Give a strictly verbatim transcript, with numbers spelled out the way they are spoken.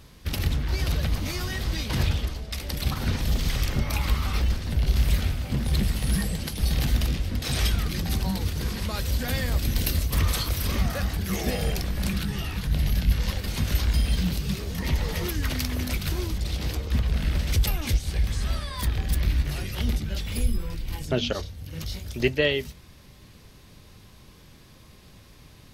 Not sure. Did they